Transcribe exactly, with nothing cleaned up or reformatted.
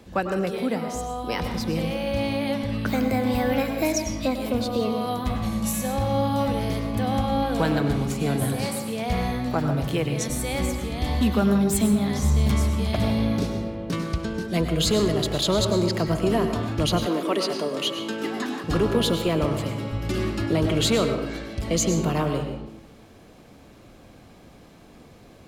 Cuando me curas, me haces bien. Cuando me abrazas, me haces bien. Cuando me emocionas, cuando me quieres y cuando me enseñas. La inclusión de las personas con discapacidad nos hace mejores a todos. Grupo Social once. La inclusión es imparable.